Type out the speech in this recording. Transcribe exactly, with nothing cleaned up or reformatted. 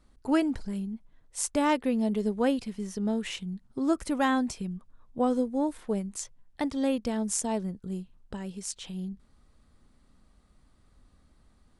Gwynplaine, staggering under the weight of his emotion, looked around him while the wolf went and lay down silently by his chain.